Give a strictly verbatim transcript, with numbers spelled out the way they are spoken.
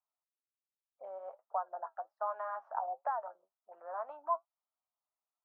Eh, cuando las personas adoptaron el veganismo,